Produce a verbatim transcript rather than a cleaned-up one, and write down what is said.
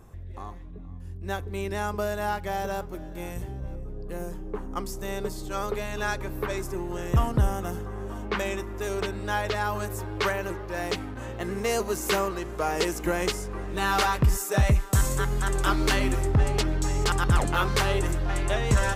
Uh, knocked me down, but I got up again. Yeah, I'm standing strong and I can face the wind. Oh, nah, nah. Made it through the night, now it's a brand new day. And it was only by His grace. Now I can say, I, I, I made it. I, I, I made it.